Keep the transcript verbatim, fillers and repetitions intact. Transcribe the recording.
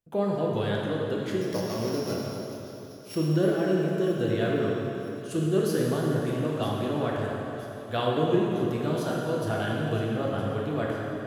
कोण हो गोंयांतलो दक्षिण तोंकावयलो करता. सुंदर आनी नितळ दर्यावेळो, सुंदर सैमान नटिल्लो गांवगिरो वाठार, गांवडोंगरी खोतिगांवसारको झाडांनी भरिल्लो रानवटी वाठार